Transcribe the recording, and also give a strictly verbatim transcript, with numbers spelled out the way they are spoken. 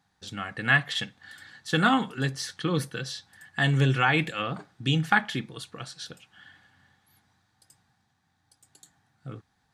is not in action. So now let's close this and we'll write a bean factory post processor.